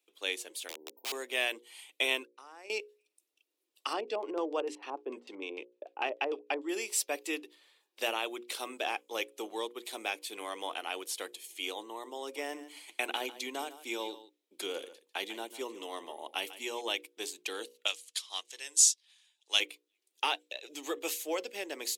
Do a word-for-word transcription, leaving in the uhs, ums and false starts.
the place. I'm starting to look again, and I, I don't know what has happened to me. I, I, I really expected that I would come back, like the world would come back to normal, and I would start to feel normal again. And I do not feel good. I do not feel normal. I feel like this dearth of confidence. Like I, before the pandemic